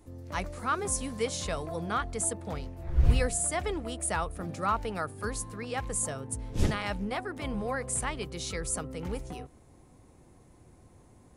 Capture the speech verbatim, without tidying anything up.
I promise you this show will not disappoint. We are seven weeks out from dropping our first three episodes, and I have never been more excited to share something with you.